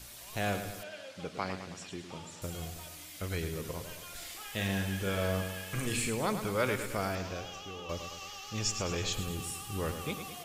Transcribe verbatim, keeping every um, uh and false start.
have the Python three point seven available. And uh, if you want to verify that your installation is working,